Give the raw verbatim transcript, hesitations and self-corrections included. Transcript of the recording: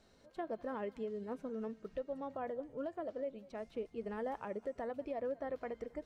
உற்சாகத்துல அழுத்தியதுன்னு தான் சொல்லணும். புட்டு பொம்மா பாடலும் உலக அளவில் ரீச் ஆச்சு. இதனால அடுத்த தளபதி அறுபத்தாறு படத்திற்கு